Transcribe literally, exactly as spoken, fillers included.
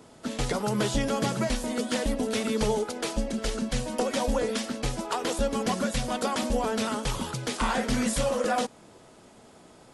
Kama umeshindwa mapenzi jaribu kilimo. Oya we, anasema mapenzi matamu bwana. I do it so loud.